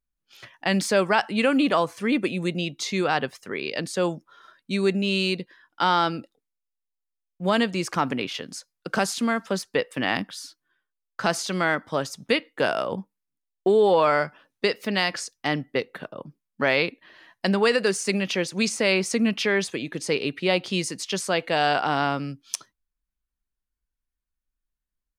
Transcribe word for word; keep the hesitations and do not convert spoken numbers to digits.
And so ra- you don't need all three, but you would need two out of three. And so you would need um, one of these combinations, a customer plus Bitfinex, customer plus BitGo, or Bitfinex and BitGo, right? And the way that those signatures, we say signatures, but you could say A P I keys. It's just like a, um,